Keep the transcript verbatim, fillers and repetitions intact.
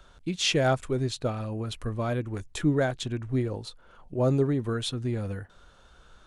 Each shaft with its dial was provided with two ratcheted wheels, one the reverse of the other.